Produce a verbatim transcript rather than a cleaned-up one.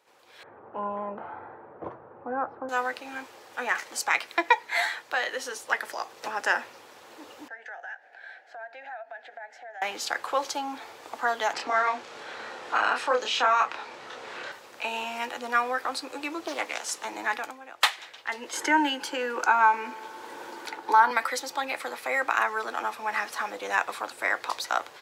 And what else was I working on? Oh yeah, this bag. But this is like a flop. I'll have to redraw that. So I do have a bunch of bags here that I need to start quilting. I'll probably do that tomorrow uh, for the shop. And then I'll work on some Oogie Boogie, I guess. And then I don't know what else. I still need to um, line my Christmas blanket for the fair, but I really don't know if I'm going to have time to do that before the fair pops up.